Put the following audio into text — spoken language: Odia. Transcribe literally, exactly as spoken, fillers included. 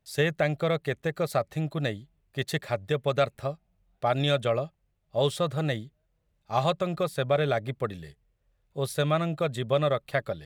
ସେ ତାଙ୍କର କେତେକ ସାଥୀଙ୍କୁ ନେଇ କିଛି ଖାଦ୍ୟପଦାର୍ଥ, ପାନୀୟ ଜଳ, ଔଷଧ ନେଇ ଆହତଙ୍କ ସେବାରେ ଲାଗିପଡ଼ିଲେ ଓ ସେମାନଙ୍କ ଜୀବନ ରକ୍ଷା କଲେ ।